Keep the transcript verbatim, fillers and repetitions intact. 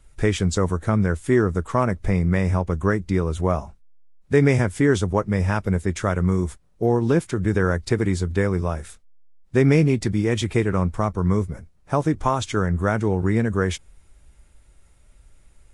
Patients overcome their fear of the chronic pain may help a great deal as well. They may have fears of what may happen if they try to move, or lift or do their activities of daily life. They may need to be educated on proper movement, healthy posture and gradual reintegration.